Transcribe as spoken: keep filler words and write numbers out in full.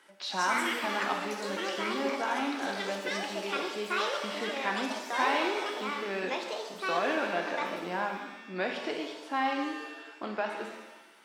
Charme kann dann auch wie so eine Klingel sein. Also wenn es irgendwie geht, okay, wie viel kann ich zeigen, wie viel soll oder ja, möchte ich zeigen und was ist